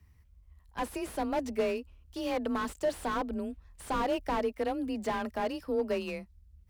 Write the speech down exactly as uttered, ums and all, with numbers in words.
ਅਸੀਂ ਸਮਝ ਗਏ ਕੀ ਹੈਡਮਾਸਟਰ ਸਾਬ ਨੂੰ ਸਾਰੇ ਕਾਰਿਕਰਮ ਦੀ ਜਾਣਕਾਰੀ ਹੋ ਗਈ ਏ.